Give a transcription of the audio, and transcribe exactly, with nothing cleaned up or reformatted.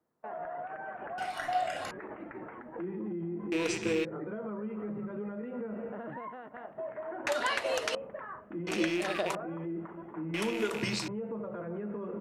Este... Andrea Marie que se cayó una gringa. Y, y, y, y un nieto tataranieto